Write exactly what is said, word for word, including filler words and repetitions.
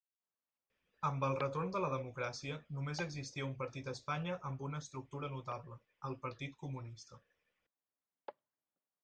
Amb el retorn de la democràcia, només existia un partit a Espanya amb una estructura notable: el Partit Comunista.